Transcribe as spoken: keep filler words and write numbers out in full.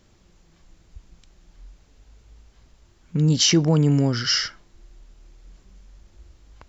ничего не можешь